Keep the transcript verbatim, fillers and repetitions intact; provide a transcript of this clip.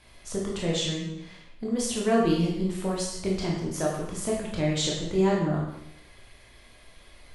said the Treasury, and Mister Roby had been forced to content himself with the secretaryship of the Admiral.